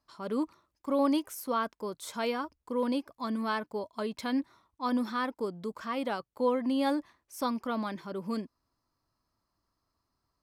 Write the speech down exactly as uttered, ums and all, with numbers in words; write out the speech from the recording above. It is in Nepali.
हरू क्रोनिक स्वादको क्षय, क्रोनिक अनुहारको ऐँठन, अनुहारको दुखाइ र कोर्नियल सङ्क्रमणहरू हुन्।